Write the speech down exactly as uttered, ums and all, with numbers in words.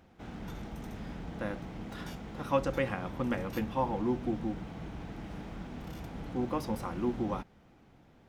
แต่ถ้าเขาจะไปหาคนใหม่มาเป็นพ่อของลูกกูกูกูก็สงสารลูกกูอะ